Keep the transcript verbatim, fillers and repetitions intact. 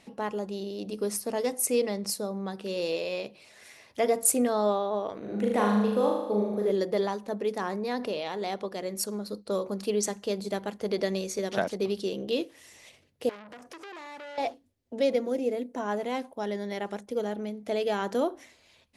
Parla di, di questo ragazzino, insomma, che ragazzino britannico, comunque del- dell'Alta Britannia, che all'epoca era insomma sotto continui saccheggi da parte dei danesi, da parte dei certo. vichinghi, che in particolare vede morire il padre, al quale non era particolarmente legato,